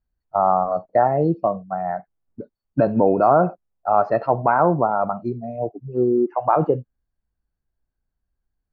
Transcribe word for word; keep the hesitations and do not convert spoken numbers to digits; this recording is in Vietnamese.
Ờ, cái phần mà đền bù đó ờ, sẽ thông báo và bằng email cũng như thông báo trên